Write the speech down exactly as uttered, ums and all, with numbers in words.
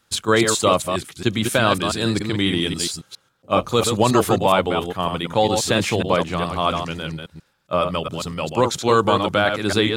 This great stuff is to be found is in the comedians. Uh, Cliff's wonderful Bible comedy called Essential by John Hodgman and uh, Mel, Mel Brooks blurb on the back. It is a